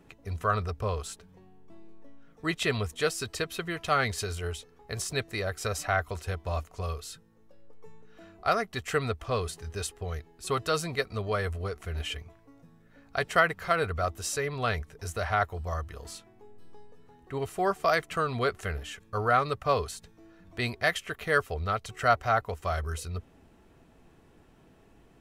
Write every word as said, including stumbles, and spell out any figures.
in front of the post. Reach in with just the tips of your tying scissors and snip the excess hackle tip off close. I like to trim the post at this point so it doesn't get in the way of whip finishing. I try to cut it about the same length as the hackle barbules. Do a four or five turn whip finish around the post, being extra careful not to trap hackle fibers in the